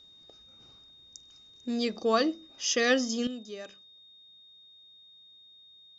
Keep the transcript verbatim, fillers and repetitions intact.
николь шерзингер